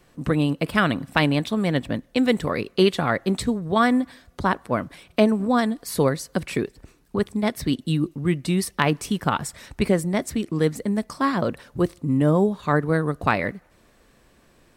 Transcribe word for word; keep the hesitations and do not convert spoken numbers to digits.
bringing accounting, financial management, inventory, H R into one platform and one source of truth. With NetSuite, you reduce I T costs because NetSuite lives in the cloud with no hardware required.